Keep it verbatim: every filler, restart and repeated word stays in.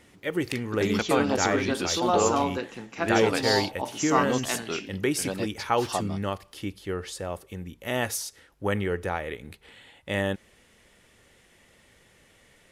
everything related to dietary psychology, dietary adherence, and basically how to not kick yourself in the ass when you're dieting. And